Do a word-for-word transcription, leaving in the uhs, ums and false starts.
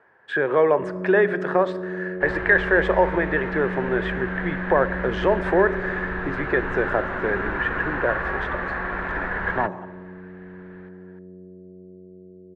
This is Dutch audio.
Roland Kleven te gast. Hij is de kerstverse algemeen directeur van circuitpark Zandvoort. Dit weekend gaat het nieuwe seizoen daar van start. Lekker knallen.